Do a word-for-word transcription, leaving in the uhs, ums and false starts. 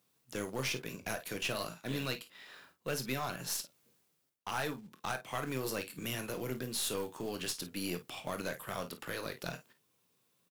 they're worshiping at Coachella. I mean, like, let's be honest. I, I, part of me was like, man, that would have been so cool just to be a part of that crowd to pray like that.